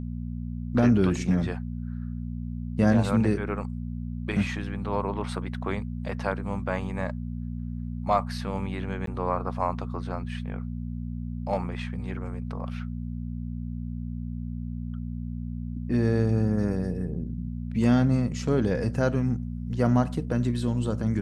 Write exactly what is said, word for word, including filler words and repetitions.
Ben de öyle Kripto deyince. düşünüyorum. Yani Yani örnek şimdi veriyorum, hı, beş yüz bin dolar olursa Bitcoin, Ethereum'un ben yine maksimum yirmi bin dolarda falan takılacağını düşünüyorum. on beş bin, yirmi bin dolar. eee, yani şöyle Ethereum ya market bence bize onu zaten